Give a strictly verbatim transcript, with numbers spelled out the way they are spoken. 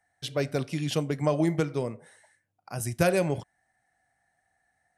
יש באיטלקי ראשון בגמר ווימבלדון, אז איטליה מוכרת